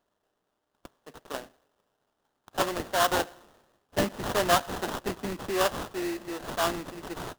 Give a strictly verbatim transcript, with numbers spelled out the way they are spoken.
Let's pray. Heavenly Father, thank you so much for speaking to us through your Son, Jesus